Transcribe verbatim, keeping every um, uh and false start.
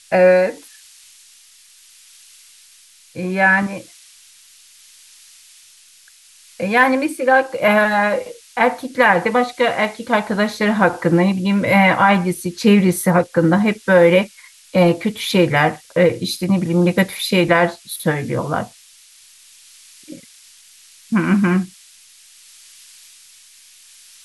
Evet. E, Yani e, yani mesela e, erkeklerde başka erkek arkadaşları hakkında ne bileyim e, ailesi, çevresi hakkında hep böyle e, kötü şeyler, e, işte ne bileyim negatif şeyler söylüyorlar. Hı hı.